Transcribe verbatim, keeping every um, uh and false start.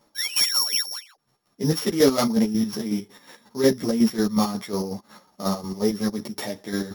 In this video, I'm going to use a red laser module, um, laser with detector,